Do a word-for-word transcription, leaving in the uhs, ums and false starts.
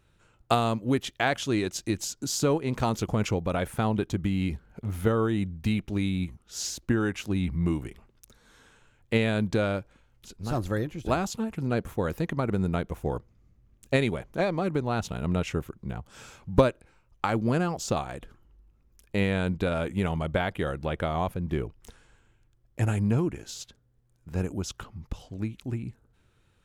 um, which actually it's it's so inconsequential, but I found it to be very deeply spiritually moving. And uh, sounds very interesting. Last night or the night before? I think it might have been the night before. Anyway, it might have been last night. I'm not sure for now. But I went outside and, uh, you know, in my backyard like I often do, and I noticed that it was completely